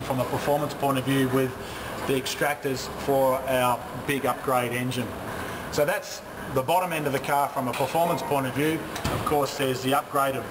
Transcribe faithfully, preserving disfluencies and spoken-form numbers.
From a performance point of view with the extractors for our big upgrade engine. So that's the bottom end of the car from a performance point of view. Of course there's the upgrade of